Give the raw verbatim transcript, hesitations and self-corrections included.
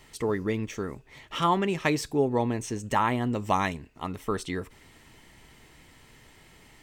story ring true? How many high school romances die on the vine on the first year of